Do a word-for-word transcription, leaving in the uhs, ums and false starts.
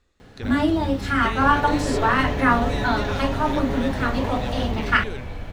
ไม่เลยค่ะก็ต้องถือว่าเราเอ่อให้ข้อมูลคุณลูกค้าไม่ครบเองนะคะ